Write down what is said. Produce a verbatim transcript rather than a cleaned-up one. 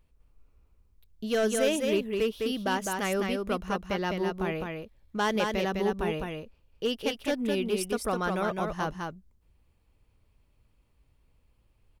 য়জে হৃৎপেশী বা স্নায়ৱিক প্ৰভাৱ পেলাবও পাৰে বা নেপেলাবও পাৰে, এই ক্ষেত্ৰত নিৰ্দিষ্ট প্ৰমাণৰ অভাৱ।